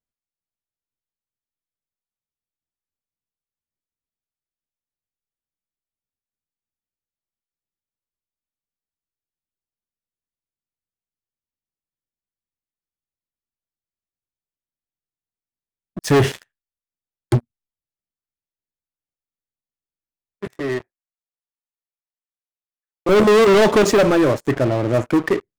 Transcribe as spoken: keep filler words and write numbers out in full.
Sí, sí. No, no, no considero mayo Azteca, la verdad. Creo que